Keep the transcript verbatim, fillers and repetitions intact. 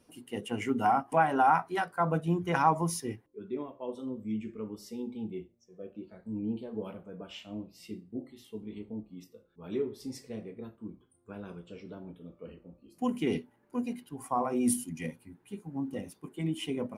que quer te ajudar, vai lá e acaba de enterrar você. Eu dei uma pausa no vídeo para você entender. Você vai clicar no link agora, vai baixar um e-book sobre reconquista. Valeu? Se inscreve, é gratuito. Vai lá, vai te ajudar muito na tua reconquista. Por quê? Por que que tu fala isso, Jack? O que que acontece? Porque ele chega para